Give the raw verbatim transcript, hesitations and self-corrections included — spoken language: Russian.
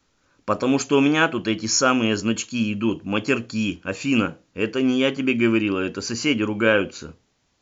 Потому что у меня тут эти самые значки идут, матерки. Афина, это не я тебе говорила, это соседи ругаются.